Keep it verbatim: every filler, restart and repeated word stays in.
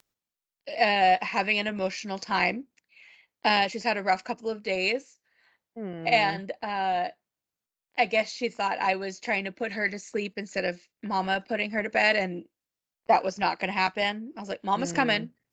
uh, having an emotional time. Uh, she's had a rough couple of days. Mm. And uh, I guess she thought I was trying to put her to sleep instead of Mama putting her to bed, and that was not going to happen. I was like, Mama's mm. coming.